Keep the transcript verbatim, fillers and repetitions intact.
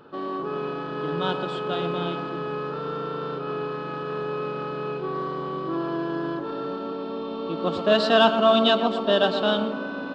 Il Matoskai Maiti. είκοσι τέσσερα χρόνια πως πέρασαν